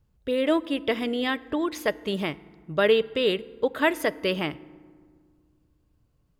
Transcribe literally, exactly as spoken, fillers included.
पेड़ों की टहनियाँ टूट सकती हैं, बड़े पेड़ उखड़ सकते हैं।